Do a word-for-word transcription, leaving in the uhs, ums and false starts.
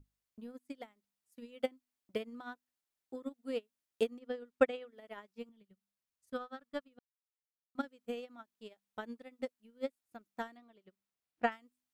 New Zealand, Sweden, Denmark, Uruguay എന്നിവയുൾപ്പെടെയുള്ള രാജ്യങ്ങളിലും സ്വവർഗ വിവാഹം നിയമവിധേയമാക്കിയ പന്ത്രണ്ട് യു എസ് സംസ്ഥാനങ്ങളിലും ഫ്രാൻസ്